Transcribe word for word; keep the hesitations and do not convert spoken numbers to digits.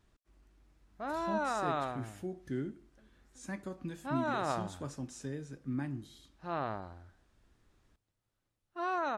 Ah. trente-sept rue Fauqueux, cinquante-neuf mille cent soixante-seize Magny. Ah. Ah.